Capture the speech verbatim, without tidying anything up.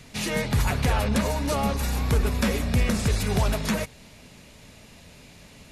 I got no love for the fakeness. If you wanna play